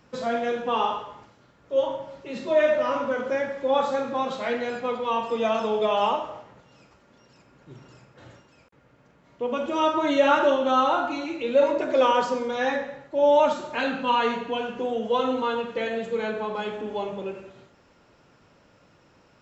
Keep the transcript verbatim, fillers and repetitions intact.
sine alpha, तो इसको एक काम करते हैं, कॉस अल्फा और साइन अल्फा को आपको याद होगा, तो बच्चों आपको याद होगा कि इलेवेंथ क्लास में cos alpha equal to one minus ten square alpha by two one पर